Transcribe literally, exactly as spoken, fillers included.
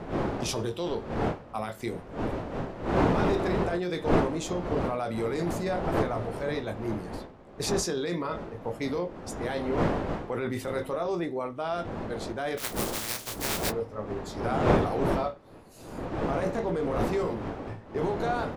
y sobre todo a la acción. Más de treinta años de compromiso contra la violencia hacia las mujeres y las niñas. Ese es el lema escogido este año por el Vicerrectorado de Igualdad, Diversidad y de nuestra Universidad de La Aguja para esta conmemoración. Evoca